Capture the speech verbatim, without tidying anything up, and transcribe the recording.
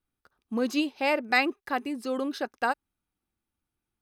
म्हजीं हेर बँक खातीं जोडूंक शकता?